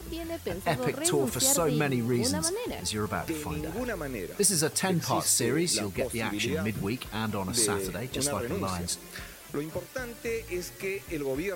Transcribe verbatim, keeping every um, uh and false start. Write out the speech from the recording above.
Epic tour for so many reasons, as you're about to find out. This is a ten-part series. You'll get the action midweek and on a Saturday, just like the Lions.